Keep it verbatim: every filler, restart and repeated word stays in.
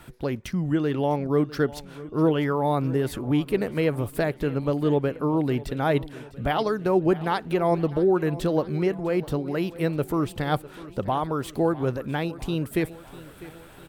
played two really long road trips earlier on this week, and it may have affected them a little bit early tonight. Ballard, though, would not get on the board until midway to late in the first half. The Bombers scored with nineteen fifty.